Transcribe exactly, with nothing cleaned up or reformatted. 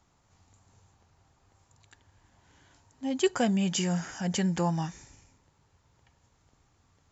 найди комедию один дома